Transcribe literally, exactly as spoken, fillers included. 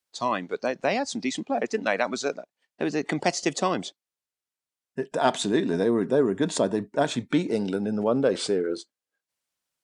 time, but they, they had some decent players, didn't they? That was a, that was a competitive times. It, absolutely, they were they were a good side. They actually beat England in the one day series.